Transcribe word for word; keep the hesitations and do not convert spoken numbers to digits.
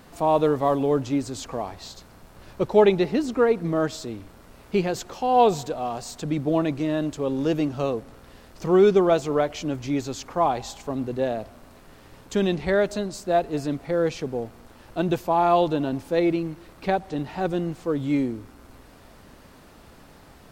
Father of our Lord Jesus Christ, according to His great mercy, He has caused us to be born again to a living hope through the resurrection of Jesus Christ from the dead, to an inheritance that is imperishable, undefiled and unfading, kept in heaven for you,